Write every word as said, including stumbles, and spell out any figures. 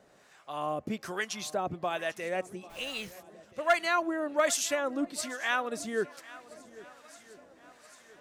Uh, Pete Caringi stopping by that day. That's the eighth. But right now we're in Reisterstown. Lucas here. Alan is here.